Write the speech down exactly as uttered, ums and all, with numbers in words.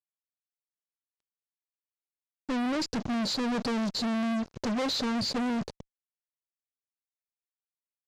Инвестор финансирует развитие того самого совета.